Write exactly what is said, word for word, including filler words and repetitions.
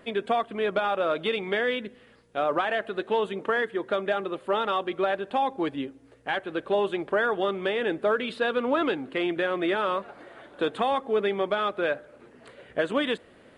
to talk to me about uh, getting married, uh, right after the closing prayer, if you'll come down to the front, I'll be glad to talk with you. After the closing prayer, one man and thirty-seven women came down the aisle to talk with him about that. As we just